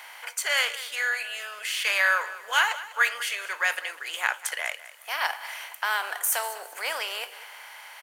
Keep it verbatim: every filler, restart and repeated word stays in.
To hear you share what brings you to Revenue Rehab today. Yeah. Um, so really,